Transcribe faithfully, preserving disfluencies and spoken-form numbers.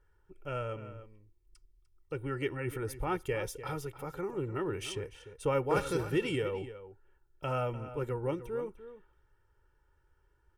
um, like we were getting ready for this podcast, I was like, fuck, I don't really remember this shit. So I watched the video, um, like a run through.